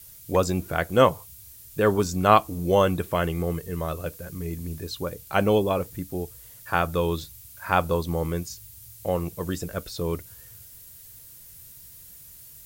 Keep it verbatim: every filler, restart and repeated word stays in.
was in fact, no. There was not one defining moment in my life that made me this way. I know a lot of people have those have those moments. On a recent episode,